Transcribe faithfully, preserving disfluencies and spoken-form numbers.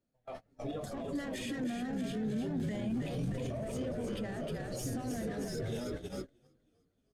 trente-neuf chemin du Mont-Benque, zéro quatre, cent vingt-deux.